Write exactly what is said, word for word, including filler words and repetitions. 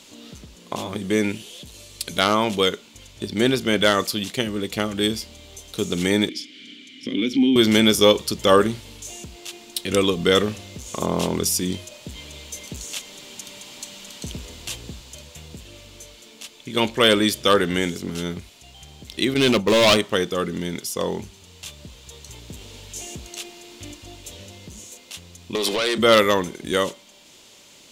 Uh, he's been down, but his minutes been down too. You can't really count this because the minutes. So let's move his minutes up to thirty. It'll look better. Um, let's see. He gonna play at least thirty minutes, man. Even in the blowout, he played thirty minutes. So looks way better, don't it? Yup.